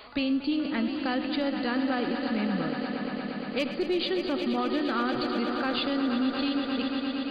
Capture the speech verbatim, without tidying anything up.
painting and sculpture done by its members, exhibitions of modern art, discussion, meetings,